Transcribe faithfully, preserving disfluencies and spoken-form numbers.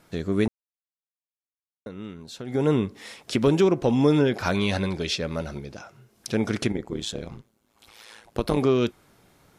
네, 그 왜냐하면 설교는 기본적으로 본문을 강의하는 것이야만 합니다. 저는 그렇게 믿고 있어요. 보통 그